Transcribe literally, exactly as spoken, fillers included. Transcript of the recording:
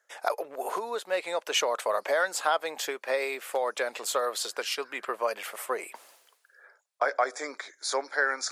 Uh, who is making up the shortfall? Are parents having to pay for dental services that should be provided for free? I, I think some parents